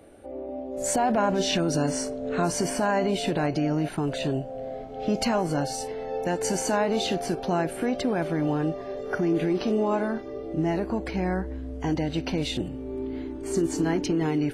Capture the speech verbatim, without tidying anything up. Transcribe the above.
Sai Baba shows us how society should ideally function. He tells us that society should supply free to everyone clean drinking water, medical care, and education. Since nineteen ninety-four,